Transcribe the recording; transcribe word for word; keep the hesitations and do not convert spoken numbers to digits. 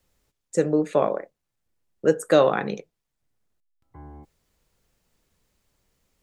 to move forward. Let's go on it.